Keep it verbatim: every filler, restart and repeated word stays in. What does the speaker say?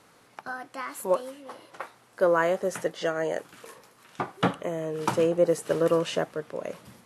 Uh, that's what? David. Goliath is the giant, and David is the little shepherd boy.